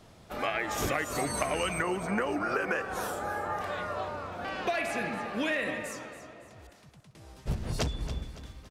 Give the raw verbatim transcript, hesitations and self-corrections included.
My psycho power knows no limits. Bison wins.